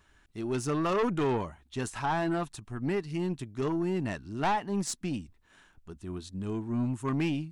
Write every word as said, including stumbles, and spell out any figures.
It was a low door, just high enough to permit him to go in at lightning speed, but there was no room for me.